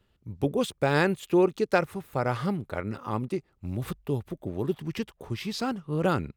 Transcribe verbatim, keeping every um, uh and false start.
بہٕ گوٚوس PAN store کہ طرفہٕ فراہم کرنہٕ آمتِہ مفت تحفک وۄلُت ؤچھتھ خوشی سان حٲران۔